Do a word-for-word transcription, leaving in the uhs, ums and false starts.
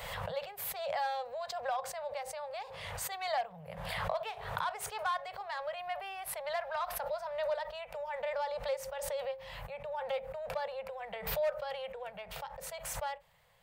लेकिन से, वो जो ब्लॉक्स हैं वो कैसे होंगे, सिमिलर होंगे। ओके, अब इसके बाद देखो मेमोरी में भी सिमिलर ब्लॉक, सपोज हमने बोला कि ये टू हंड्रेड वाली प्लेस पर सेव है, ये टू हंड्रेड टू पर, ये टू हंड्रेड फोर पर, ये टू हंड्रेड सिक्स पर,